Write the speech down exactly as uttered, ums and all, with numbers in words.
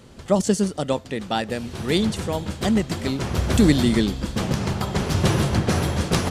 Processes adopted by them range from unethical to illegal.